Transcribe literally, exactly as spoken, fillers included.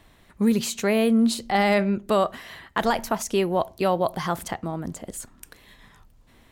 really strange. Um, but I'd like to ask you what your What the Health Tech moment is.